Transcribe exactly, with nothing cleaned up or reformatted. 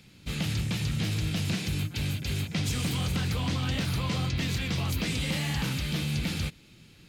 Чувство знакомое, холод бежит по спине.